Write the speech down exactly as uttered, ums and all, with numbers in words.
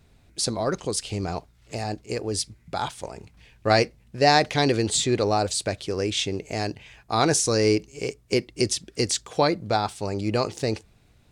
some articles came out, and it was baffling, right? That kind of ensued a lot of speculation, and honestly, it, it it's it's quite baffling. You don't think